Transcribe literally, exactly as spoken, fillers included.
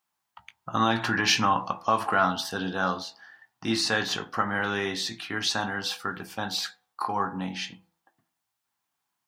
Unlike traditional above-ground citadels, these sites are primarily secure centers for defense coordination.